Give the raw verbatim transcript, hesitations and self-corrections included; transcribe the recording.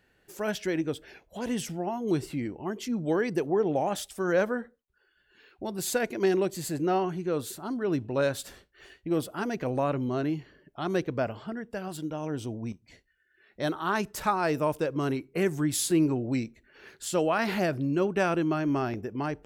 Frustrated, he goes, "What is wrong with you? Aren't you worried that we're lost forever?" Well, the second man looks and says, "No," he goes, "I'm really blessed." He goes, "I make a lot of money. I make about one hundred thousand dollars a week. And I tithe off that money every single week. So I have no doubt in my mind that my